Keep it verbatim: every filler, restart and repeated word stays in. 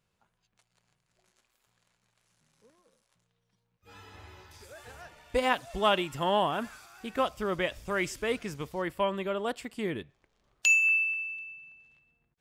About bloody time. He got through about three speakers before he finally got electrocuted.